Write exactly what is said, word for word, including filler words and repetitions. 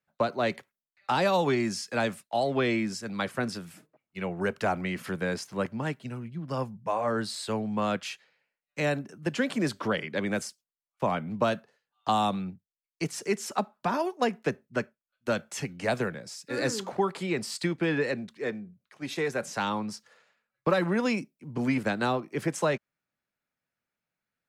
But like, I always, and I've always, and my friends have, you know, ripped on me for this. They're like, Mike, you know, you love bars so much. And the drinking is great. I mean, that's fun, but um, it's it's about like the the the togetherness. Mm. As quirky and stupid and and cliche as that sounds, but I really believe that. Now, if it's like